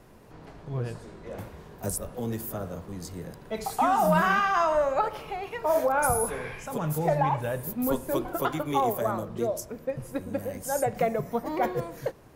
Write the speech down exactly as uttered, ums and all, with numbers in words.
Go ahead. Yeah. As the only father who is here. Excuse oh, me. wow. Okay. Oh, wow. So, Someone goes with that. For, for, forgive me oh, if wow. I'm a bit. It's, nice. It's not that kind of podcast.